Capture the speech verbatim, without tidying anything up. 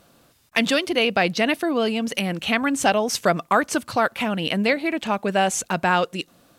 I'm joined today by Jennifer Williams and Cameron Suttles from Arts of Clark County, and they're here to talk with us about the